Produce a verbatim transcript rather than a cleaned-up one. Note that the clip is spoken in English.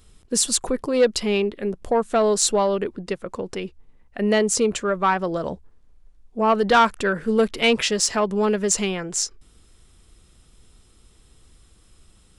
This was quickly obtained, and the poor fellow swallowed it with difficulty, and then seemed to revive a little, while the doctor, who looked anxious, held one of his hands.